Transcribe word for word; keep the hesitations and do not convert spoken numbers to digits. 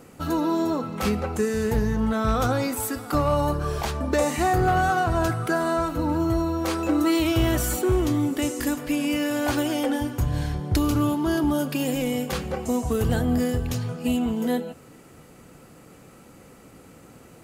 कितना इसको बहलाता हूँ मैं संदेख पियवेन तुरुम मगे ඔබ ළඟ ඉන්න